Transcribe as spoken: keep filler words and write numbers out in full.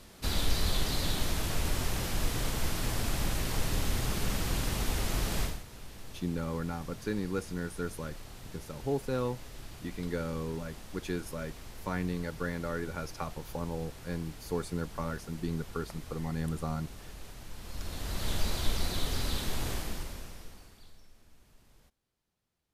You know or not, but to any listeners, there's like, you can sell wholesale, you can go like, which is like finding a brand already that has top of funnel and sourcing their products and being the person to put them on Amazon.